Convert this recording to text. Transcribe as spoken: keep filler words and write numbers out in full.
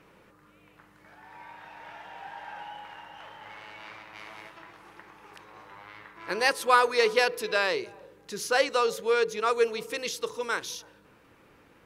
And that's why we are here today, to say those words. You know, when we finish the Chumash,